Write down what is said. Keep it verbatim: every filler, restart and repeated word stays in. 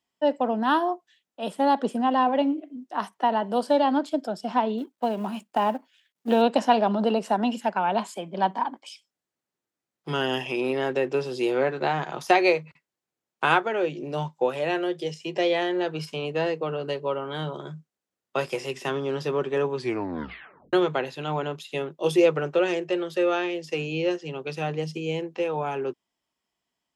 de Coronado, esa la piscina la abren hasta las doce de la noche, entonces ahí podemos estar luego de que salgamos del examen que se acaba a las seis de la tarde. Imagínate, entonces sí es verdad. O sea que, ah, pero nos coge la nochecita ya en la piscinita de, Coro- de Coronado, ¿ah? O es que ese examen yo no sé por qué lo pusieron. No me parece una buena opción. O si de pronto la gente no se va enseguida, sino que se va al día siguiente o a los